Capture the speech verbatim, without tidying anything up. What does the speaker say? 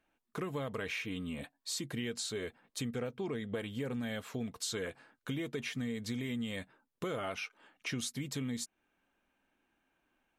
Кровообращение, секреция, температура и барьерная функция, клеточное деление, pH, чувствительность